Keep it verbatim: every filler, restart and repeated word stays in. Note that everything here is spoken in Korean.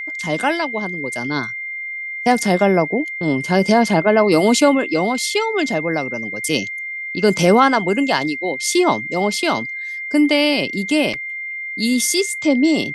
잘 가려고 하는 거잖아. 대학 잘 가려고? 응, 자, 대학 잘 가려고 영어 시험을, 영어 시험을 잘 보려고 그러는 거지. 이건 대화나 뭐 이런 게 아니고 시험, 영어 시험. 근데 이게 이 시스템이